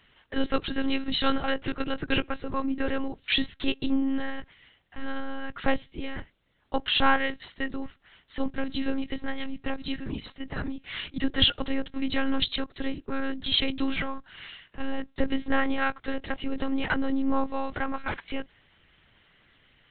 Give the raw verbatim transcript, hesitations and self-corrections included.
został przeze mnie wymyślony, ale tylko dlatego, że pasował mi do rymu. Wszystkie inne e, kwestie, obszary wstydów są prawdziwymi wyznaniami, prawdziwymi wstydami. I tu też o tej odpowiedzialności, o której e, dzisiaj dużo, e, te wyznania, które trafiły do mnie anonimowo w ramach akcji